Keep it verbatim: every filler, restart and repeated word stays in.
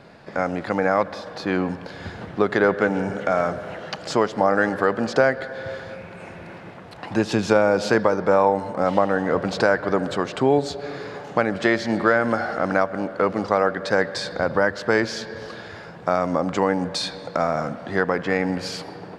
Um, you're coming out to look at open uh, source monitoring for OpenStack. This is uh, Saved by the Bell, uh, monitoring OpenStack with open source tools. My name is Jason Grimm. I'm an open, open cloud architect at Rackspace. Um, I'm joined uh, here by James